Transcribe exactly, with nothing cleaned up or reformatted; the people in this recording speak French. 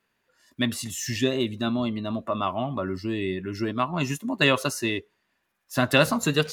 Même si le sujet est évidemment éminemment pas marrant, bah, le jeu est le jeu est marrant et justement d'ailleurs ça c'est c'est intéressant de se dire